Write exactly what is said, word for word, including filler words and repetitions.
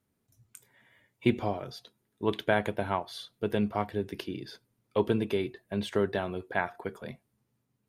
He paused, looked back at the house, but then pocketed the keys, opened the gate, and strode down the path quickly.